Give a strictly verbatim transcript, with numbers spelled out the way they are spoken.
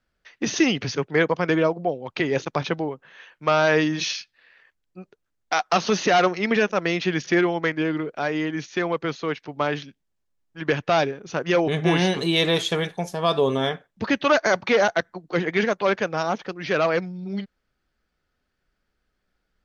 E sim, pra ser o primeiro Papa Negra é algo bom, ok, essa parte é boa. Mas a- associaram imediatamente ele ser um homem negro a ele ser uma pessoa, tipo, mais libertária, sabe? E é o Uhum, oposto. e ele é extremamente conservador, né? Porque toda, é, porque a, a- a Igreja Católica na África, no geral, é muito